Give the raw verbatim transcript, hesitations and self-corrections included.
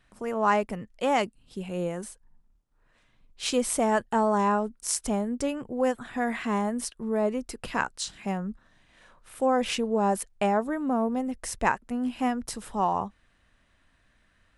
like an egg he is," she said aloud, standing with her hands ready to catch him, for she was every moment expecting him to fall.